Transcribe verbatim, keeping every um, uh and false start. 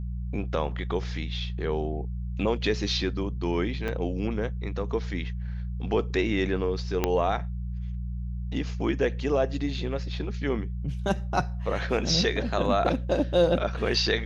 Então, o que que eu fiz? Eu não tinha assistido o dois, né? O um, né? Então, o que eu fiz? Botei ele no celular e fui daqui lá dirigindo, assistindo filme. Pra quando chegar lá, pra quando chegar